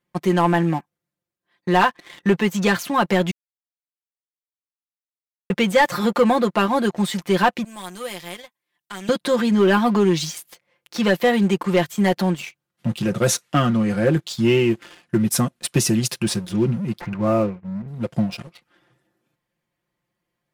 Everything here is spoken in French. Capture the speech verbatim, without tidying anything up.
normalement. Là, le petit garçon a perdu. Le pédiatre recommande aux parents de consulter rapidement un O R L, un otorhinolaryngologiste, qui va faire une découverte inattendue. Donc il adresse à un O R L qui est le médecin spécialiste de cette zone et qui doit euh, la prendre en charge.